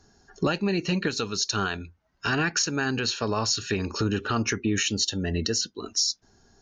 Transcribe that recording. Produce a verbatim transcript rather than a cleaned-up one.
Like many thinkers of his time, Anaximander's philosophy included contributions to many disciplines.